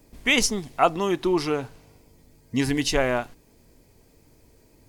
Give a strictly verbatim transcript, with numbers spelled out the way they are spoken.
Песнь одну и ту же, не замечая